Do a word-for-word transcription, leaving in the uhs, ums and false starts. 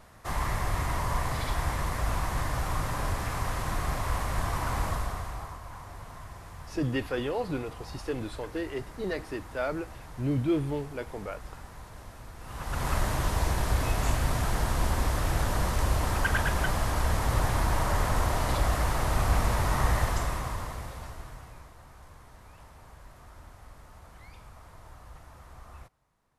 Cette défaillance de notre système de santé est inacceptable, nous devons la combattre.